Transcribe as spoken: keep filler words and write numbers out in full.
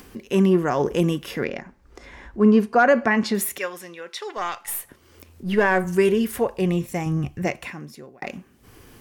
any role, any career. When you've got a bunch of skills in your toolbox, you are ready for anything that comes your way.